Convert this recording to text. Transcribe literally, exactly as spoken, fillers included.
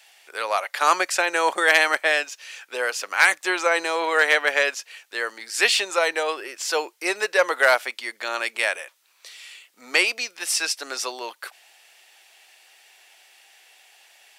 There are a lot of comics I know who are hammerheads. There are some actors I know who are hammerheads. There are musicians I know. So in the demographic, you're gonna get it. Maybe the system is a little...